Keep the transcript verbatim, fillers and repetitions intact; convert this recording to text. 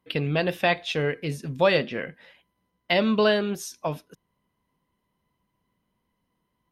American manufacturer is Voyager. Emblems of